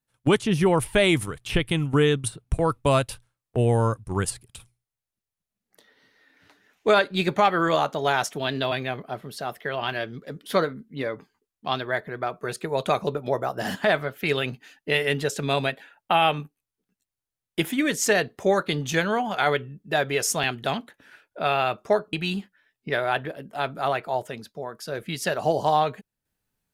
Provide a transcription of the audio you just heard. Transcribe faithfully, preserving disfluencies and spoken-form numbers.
Which is your favorite, chicken, ribs, pork butt, or brisket? Well, you could probably rule out the last one, knowing I'm, I'm from South Carolina. I'm sort of, you know, on the record about brisket. We'll talk a little bit more about that. I have a feeling in, in just a moment. Um, if you had said pork in general, I would that'd be a slam dunk. Uh, pork, maybe. You know, I'd, I, I like all things pork. So if you said a whole hog,